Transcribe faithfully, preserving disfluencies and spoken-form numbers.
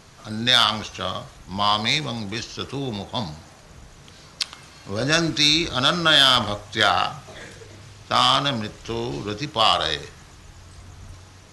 अन्यांश्च मामेवं विश्वतो मुखम भजन्ति अनन्या भक्त्या तान मृत्यो रतिपारये।